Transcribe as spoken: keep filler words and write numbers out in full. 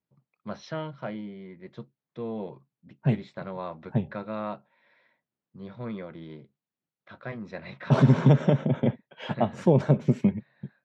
ま、上海でちょっとびっくりはい。したのは、物はい。価が日本より高いんじゃないかっていうのが。あ、そうなんですね。